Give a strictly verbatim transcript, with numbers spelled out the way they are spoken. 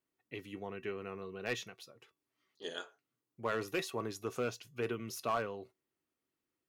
if you want to do an elimination episode. Yeah. Whereas this one is the first Vidum style